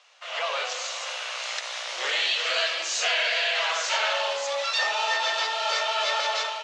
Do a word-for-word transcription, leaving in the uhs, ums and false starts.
We can say ourselves.